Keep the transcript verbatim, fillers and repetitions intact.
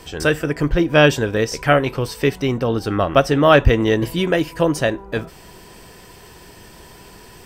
So for the complete version of this, it currently costs fifteen dollars a month. But in my opinion, if you make content of